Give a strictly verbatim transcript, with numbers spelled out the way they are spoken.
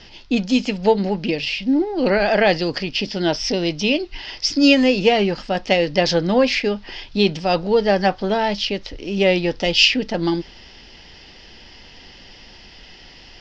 идите в бомбоубежище. Ну, радио кричит у нас целый день с Ниной, я ее хватаю даже ночью, ей два года, она плачет, я ее тащу, там мама